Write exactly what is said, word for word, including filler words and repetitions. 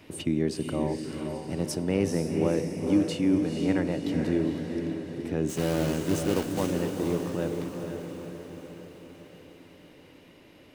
a few years ago, and it's amazing what YouTube and the internet can do, because uh, this little four minute video clip